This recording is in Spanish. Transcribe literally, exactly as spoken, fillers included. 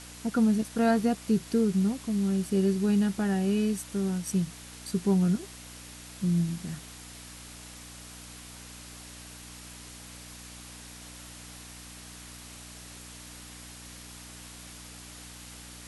a como esas pruebas de aptitud, ¿no? Como de si eres buena para esto, así, supongo, ¿no? Mm, ya.